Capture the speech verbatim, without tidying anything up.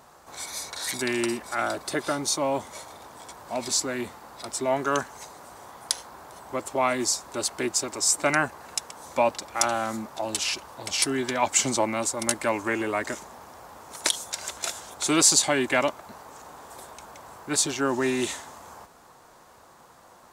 The uh, takedown saw, obviously it's longer. Widthwise this beats it, is thinner, but um, I'll, sh I'll show you the options on this. I think you'll really like it. So this is how you get it. This is your wee